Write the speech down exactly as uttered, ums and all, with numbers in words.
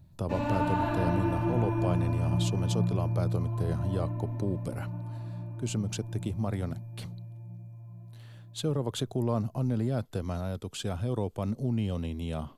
Vastaava päätoimittaja Minna Holopainen ja Suomen Sotilaan päätoimittaja Jaakko Puuperä. Kysymykset teki Marjo Näkki. Seuraavaksi kuullaan Anneli Jäätteenmäen ajatuksia Euroopan unionin ja